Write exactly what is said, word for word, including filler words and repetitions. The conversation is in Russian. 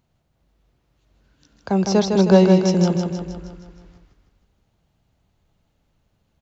концерт наговицына